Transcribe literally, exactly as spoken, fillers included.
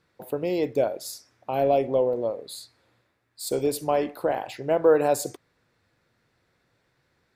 For me, it does. I like lower lows. So this might crash. Remember, it has support.